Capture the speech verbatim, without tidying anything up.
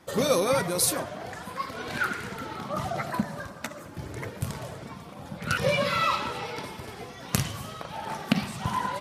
Ouais, ouais, bien sûr.